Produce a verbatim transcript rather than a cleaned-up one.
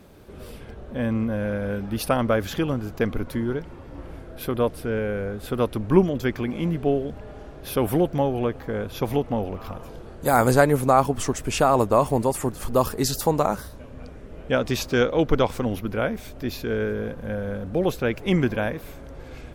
En uh, die staan bij verschillende temperaturen. Zodat, uh, zodat de bloemontwikkeling in die bol zo vlot mogelijk, uh, zo vlot mogelijk gaat. Ja, we zijn hier vandaag op een soort speciale dag. Want wat voor dag is het vandaag? Ja, het is de open dag van ons bedrijf. Het is uh, uh, Bollenstreek in bedrijf.